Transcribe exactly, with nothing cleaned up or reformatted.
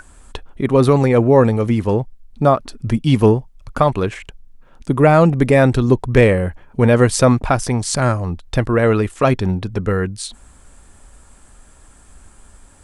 It was only a warning of evil, not the evil accomplished. The ground began to look bare whenever some passing sound temporarily frightened the birds.